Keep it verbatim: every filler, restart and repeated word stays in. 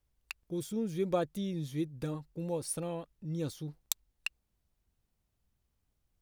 Osu nzwe mbati nzwe dan kuma osra niasu.